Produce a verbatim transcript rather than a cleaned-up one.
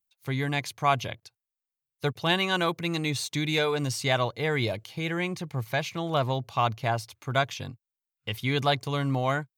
for your next project. They're planning on opening a new studio in the Seattle area, catering to professional-level podcast production. If you would like to learn more,